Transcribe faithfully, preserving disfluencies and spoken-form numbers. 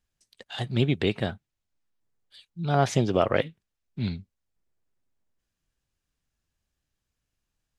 Uh, maybe Baker. No, that seems about right. Hmm.